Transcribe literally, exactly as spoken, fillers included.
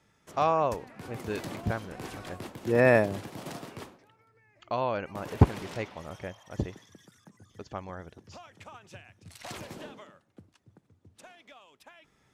Oh, we have to examine it. Okay. Yeah. Oh, and it might, it's going to be a fake one. Okay, I see. Let's find more evidence.